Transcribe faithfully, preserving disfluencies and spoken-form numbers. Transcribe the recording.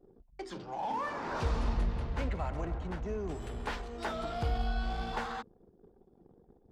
It's wrong? Think about what it can do.